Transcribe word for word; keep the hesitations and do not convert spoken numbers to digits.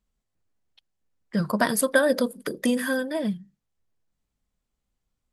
Kiểu có bạn giúp đỡ thì tôi cũng tự tin hơn đấy.